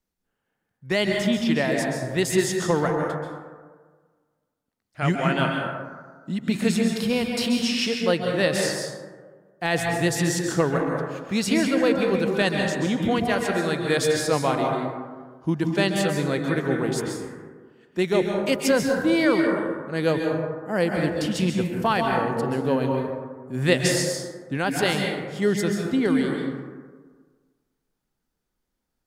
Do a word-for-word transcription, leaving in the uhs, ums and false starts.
Then teach it as, this is correct. How, you, why not? Because you can't teach shit like this as this is correct. Because here's the way people defend this. When you point out something like this to somebody who defends something like critical race theory, they go, it's a theory. And I go, all right, but they're teaching it to five-year-olds, and they're going, this. They're not saying, here's a theory.